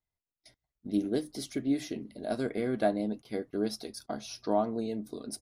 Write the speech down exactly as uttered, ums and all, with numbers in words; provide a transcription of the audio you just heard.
The lift distribution and other aerodynamic characteristics are strongly influenced